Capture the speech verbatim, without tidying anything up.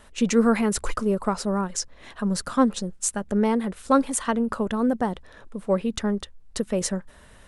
She drew her hands quickly across her eyes, and was conscious that the man had flung his hat and coat on the bed before he turned to face her.